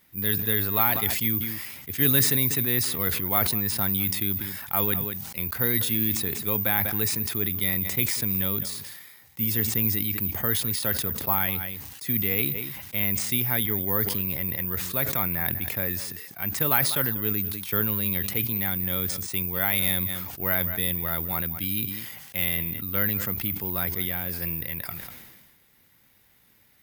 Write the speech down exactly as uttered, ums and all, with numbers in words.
There's there's a lot. If you if you're listening to this or if you're watching this on YouTube, I would encourage you to go back, listen to it again, take some notes. These are things that you can personally start to apply today and see how you're working and, and reflect on that, because until I started really journaling or taking down notes and seeing where I am, where I've been, where I want to be, and learning from people like Ayaz and, and